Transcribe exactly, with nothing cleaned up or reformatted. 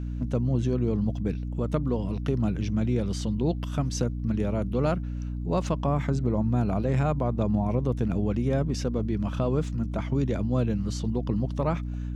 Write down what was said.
تموز يوليو المقبل، وتبلغ القيمة الإجمالية للصندوق خمسة مليارات دولار. وافق حزب العمال عليها بعد معارضة أولية بسبب مخاوف من تحويل أموال للصندوق المقترح